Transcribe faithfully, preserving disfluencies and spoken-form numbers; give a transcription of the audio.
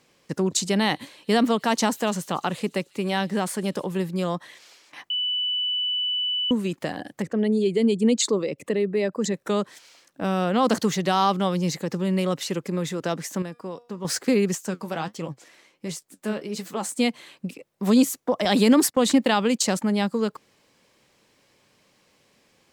To určitě ne. Je tam velká část, která se stala architekty, nějak zásadně to ovlivnilo. Mluvíte, tak tam není jeden jediný člověk, který by jako řekl, uh, no tak to už je dávno, oni říkali, to byly nejlepší roky mého života, abych tam jako, to bylo skvělé, kdyby se to jako vrátilo. Že, to, že vlastně oni spo, a jenom společně trávili čas na nějakou takovou